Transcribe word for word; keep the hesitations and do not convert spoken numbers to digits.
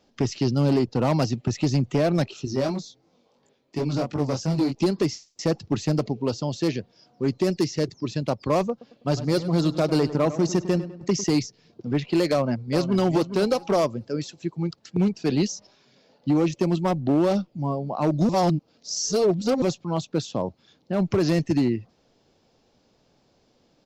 pesquisa não eleitoral, mas em pesquisa interna que fizemos, temos a aprovação de oitenta e sete por cento da população, ou seja, oitenta e sete por cento aprova, mas mesmo o resultado eleitoral foi setenta e seis por cento. Então veja que legal, né? Mesmo não votando, aprova. Então isso eu fico muito, muito feliz. E hoje temos uma boa, uma, uma, algumas para o nosso pessoal. É um presente de